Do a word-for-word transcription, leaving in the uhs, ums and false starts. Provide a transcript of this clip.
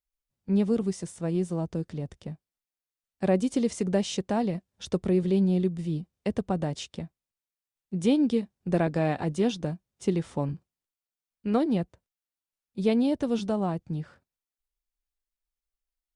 Не вырвусь из своей золотой клетки. Родители всегда считали, что проявление любви – это подачки. Деньги, дорогая одежда, телефон. Но нет. Я не этого ждала от них.